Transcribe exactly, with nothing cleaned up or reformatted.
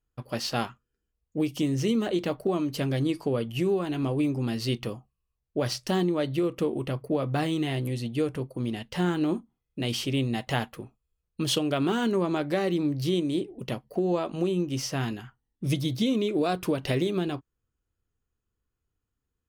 na kwa saa. Wiki nzima itakuwa mchanganyiko wa jua na mawingu mazito. Wastani wa joto utakuwa baina ya nyuzi joto kumi na tano na ishirini na tatu. Msongamano wa magari mjini utakuwa mwingi sana. Vijijini watu watalima na